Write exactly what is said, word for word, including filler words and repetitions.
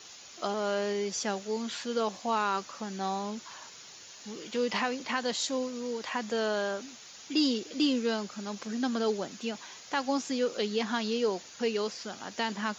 呃，小公司的话，可能不就是它它的收入，它的利利润可能不是那么的稳定。大公司有呃银行也有亏有损了，但它